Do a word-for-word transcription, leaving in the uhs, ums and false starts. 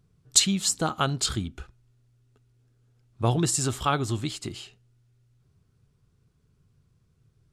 tiefster Antrieb? Warum ist diese Frage so wichtig?